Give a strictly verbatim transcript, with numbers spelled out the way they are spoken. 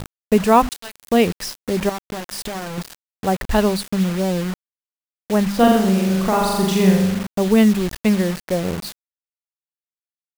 They dropped like flakes, they dropped like stars, like petals from the rose, when suddenly across the June a wind with fingers goes.